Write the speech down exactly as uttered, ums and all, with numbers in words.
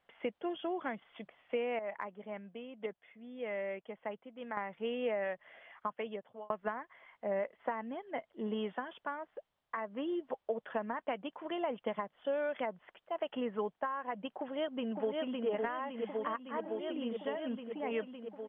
C'est toujours un succès à Granby depuis euh, que ça a été démarré, euh, en fait, il y a trois ans. Euh, ça amène les gens, je pense, à vivre autrement, puis à découvrir la littérature, à discuter avec les auteurs, à découvrir des nouveautés littéraires, à admirer les jeunes aussi.